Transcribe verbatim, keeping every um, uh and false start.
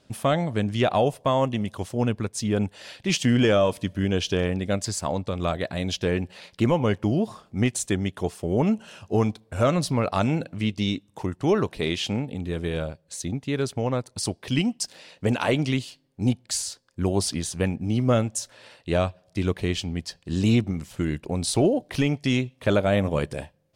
Anfang, wenn wir aufbauen, die Mikrofone platzieren, die Stühle auf die Bühne stellen, die ganze Soundanlage einstellen, gehen wir mal durch mit dem Mikrofon und hören uns mal an, wie die Kulturlocation, in der wir sind jedes Monat, so klingt, wenn eigentlich nichts los ist, wenn niemand ja die Location mit Leben füllt. Und so klingt die Kellerei in Reute.